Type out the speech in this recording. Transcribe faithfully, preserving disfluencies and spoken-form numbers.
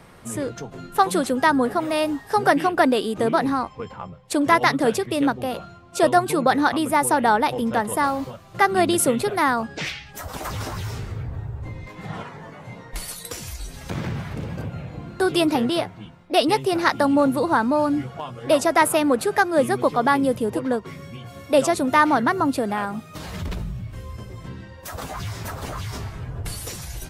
Sự Phong chủ, chúng ta muốn không nên, không cần không cần để ý tới bọn họ. Chúng ta tạm thời trước tiên mặc kệ, chờ tông chủ bọn họ đi ra sau đó lại tính toán sau. Các người đi xuống trước nào. Tu tiên thánh địa, đệ nhất thiên hạ tông môn Vũ Hóa môn. Để cho ta xem một chút các người rốt cuộc có bao nhiêu thiếu thực lực, để cho chúng ta mỏi mắt mong chờ nào.